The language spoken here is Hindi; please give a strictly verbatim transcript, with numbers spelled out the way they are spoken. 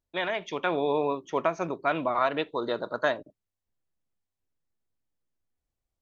मैं ना एक छोटा वो छोटा सा दुकान बाहर में खोल दिया था, पता है।